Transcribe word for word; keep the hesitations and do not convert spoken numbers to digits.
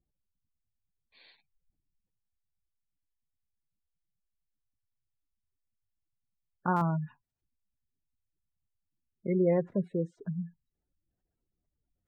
Ah, ele é francês.